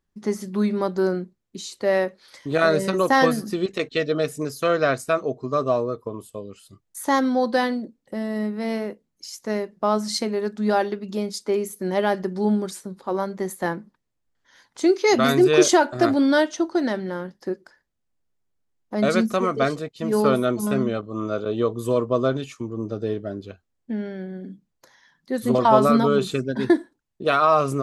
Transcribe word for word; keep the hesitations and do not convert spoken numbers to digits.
tezi duymadın. İşte Yani e, sen o sen pozitivite kelimesini söylersen okulda dalga konusu olursun. sen modern e, ve işte bazı şeylere duyarlı bir genç değilsin. Herhalde boomer'sın falan desem. Çünkü bizim Bence kuşakta heh. bunlar çok önemli artık. Yani Evet cinsiyet ama bence eşitliği kimse olsun falan. önemsemiyor bunları. Yok, zorbaların hiç umurunda değil bence. Hmm. Diyorsun ki Zorbalar ağzına böyle vursun. şeyleri, ya ağzına